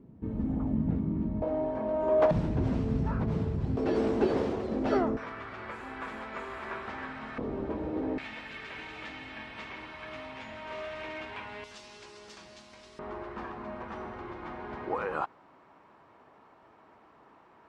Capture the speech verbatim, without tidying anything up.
我呀。